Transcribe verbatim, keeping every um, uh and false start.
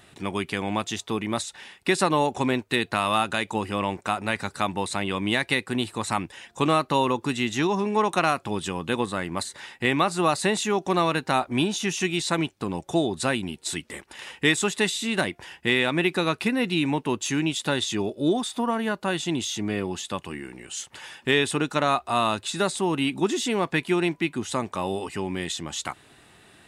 のご意見をお待ちしております。今朝のコメンテーターは外交評論家内閣官房参与三宅邦彦さん、この後ろくじじゅうごふん頃から登場でございます。えー、まずは先週行われた民主主義サミットの功罪について、えー、そしてしちじ台、えー、アメリカがケネディ元駐日大使をオーストラリア大使に指名をしたというニュース、えー、それからあ岸田総理ご自身は北京オリンピック不参加を表明しました。